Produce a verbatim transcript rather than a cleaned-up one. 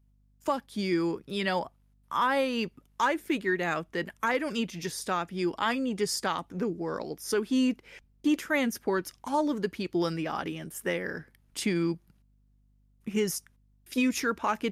fuck you, you know, I I figured out that I don't need to just stop you, I need to stop the world. So he he transports all of the people in the audience there to his future pocket